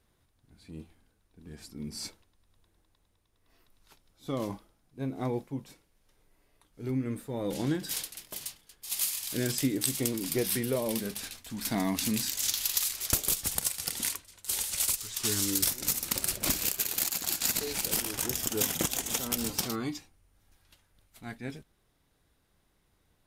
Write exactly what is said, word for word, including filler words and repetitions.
see the distance. So then I will put aluminum foil on it and then see if we can get below that two thousand per square meter. This is the tiny side, like that.